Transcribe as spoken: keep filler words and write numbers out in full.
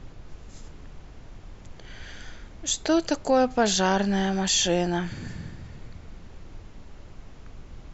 что такое пожарная машина